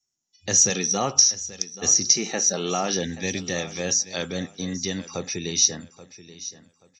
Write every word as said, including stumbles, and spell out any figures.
As a result, the city has a large and very diverse urban Indian population.